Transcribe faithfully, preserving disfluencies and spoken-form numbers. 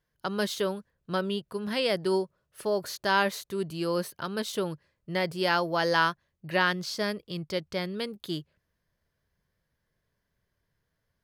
ꯑꯃꯁꯨꯡ ꯃꯃꯤ ꯀꯨꯝꯍꯩ ꯑꯗꯨ ꯐꯣꯛꯁ ꯁ꯭ꯇꯥꯔ ꯁ꯭ꯇꯨꯗꯤꯑꯣꯁ ꯑꯃꯁꯨꯡ ꯅꯥꯗꯤꯌꯥꯗꯋꯥꯂꯥ ꯒ꯭ꯔꯥꯟꯁꯟ ꯑꯦꯟꯇꯔꯇꯦꯟꯃꯦꯟꯠꯀꯤ